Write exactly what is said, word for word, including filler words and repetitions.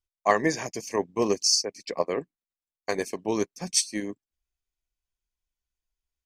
armies had to throw bullets at each other, and if a bullet touched you,